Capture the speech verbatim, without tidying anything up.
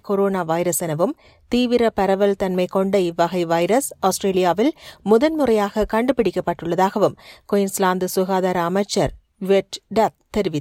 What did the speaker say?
Corona virus எனவும் தீவிர பரவல் தன்மை கொண்ட இவ்வகை வைரஸ் ஆஸ்திரேலியாவில் முதன்முறையாக கண்டுபிடிக்கப்பட்டுள்ளதாகவும் குயின்ஸ்லாந்து சுகாதார அமைச்சர் வெட் டத் தெரிவித்தார்.